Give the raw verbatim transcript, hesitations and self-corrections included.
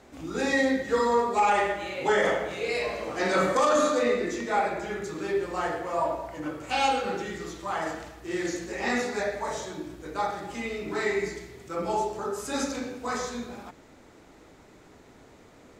Live your life yeah. well. Yeah. And the first thing that you got to do to live your life well in the pattern of Jesus Christ is to answer that question that Doctor King raised, the most persistent question